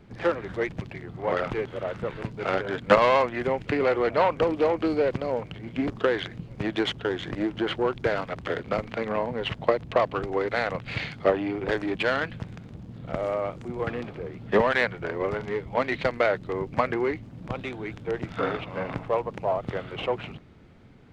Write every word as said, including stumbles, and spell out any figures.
eternally grateful to you for what well, you did, but I felt a little bit... I just, no, you don't feel that way. No, no, don't do that. No, you, you're crazy. You're just crazy. You've just worked down up there. Nothing wrong. It's quite proper the way it handled. Are you, have you adjourned? Uh, we weren't in today. You weren't in today. Well, then you, when do you come back? Oh, Monday week? Monday week, thirty-first, uh, and twelve o'clock, and the social...